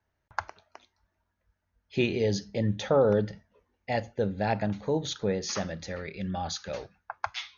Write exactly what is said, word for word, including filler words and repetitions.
He is interred at the Vagankovskoye Cemetery in Moscow.